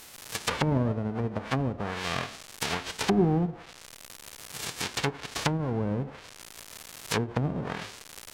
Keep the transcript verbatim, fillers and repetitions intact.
car that I made the hologram of. So what's cool, if you take the car away, there's the hologram.